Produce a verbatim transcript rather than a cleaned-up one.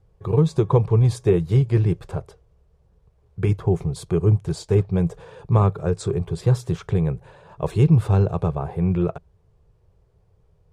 größte Komponist, der je gelebt hat. Beethovens berühmtes Statement mag allzu enthusiastisch klingen, auf jeden Fall aber war Händel